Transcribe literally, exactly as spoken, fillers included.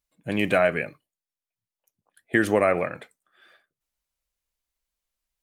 and you dive in. Here's what I learned.